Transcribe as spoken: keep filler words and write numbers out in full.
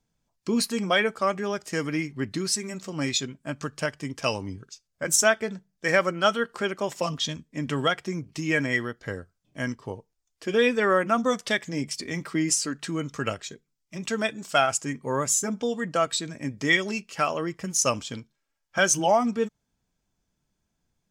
boosting mitochondrial activity, reducing inflammation, and protecting telomeres. And second, they have another critical function in directing D N A repair." End quote. Today, there are a number of techniques to increase sirtuin production. Intermittent fasting, or a simple reduction in daily calorie consumption, has long been